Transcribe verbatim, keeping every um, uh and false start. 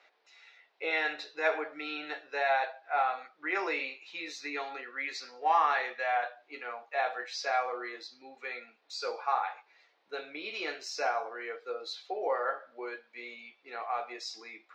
And that would mean that um, really he's the only reason why that, you know, average salary is moving so high. The median salary of those four would be, you know, obviously